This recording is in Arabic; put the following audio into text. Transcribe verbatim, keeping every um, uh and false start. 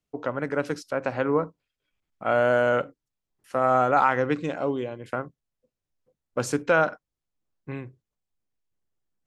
وكمان الجرافيكس بتاعتها حلوه. آه فلا عجبتني قوي يعني، فاهم؟ بس انت. مم.